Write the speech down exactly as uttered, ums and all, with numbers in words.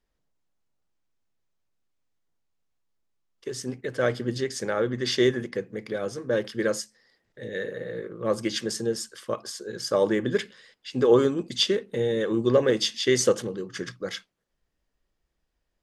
Kesinlikle takip edeceksin abi. Bir de şeye de dikkat etmek lazım. Belki biraz e, vazgeçmesini fa- sağlayabilir. Şimdi oyun içi, e, uygulama içi şey satın alıyor bu çocuklar.